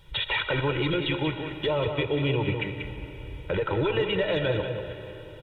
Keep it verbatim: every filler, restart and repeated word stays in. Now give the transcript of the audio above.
تفتح قلبه الإيمان يقول يا ربي أؤمن بك. هذاك هو الذين آمنوا.